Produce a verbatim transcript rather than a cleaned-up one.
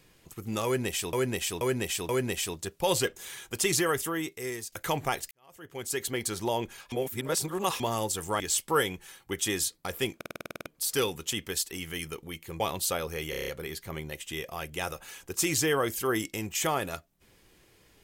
with no initial, no initial, no initial, no initial deposit. The T zero three is a compact car, three point six metres long, more investment than miles of range spring, which is, I think, still the cheapest E V that we can buy on sale here, yeah, but it is coming next year, I gather. The T zero three in China